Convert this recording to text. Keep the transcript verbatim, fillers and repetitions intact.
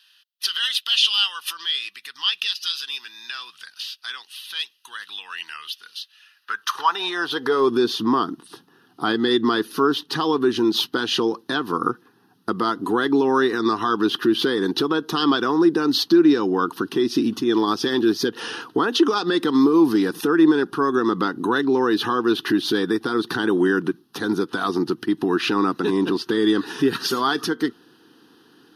It's a very special hour for me because my guest doesn't even know this. I don't think Greg Laurie knows this. But twenty years ago this month, I made my first television special ever about Greg Laurie and the Harvest Crusade. Until that time, I'd only done studio work for K C E T in Los Angeles. He said, why don't you go out and make a movie, a thirty-minute program about Greg Laurie's Harvest Crusade? They thought it was kind of weird that tens of thousands of people were showing up in Angel Stadium. Yes. So I took a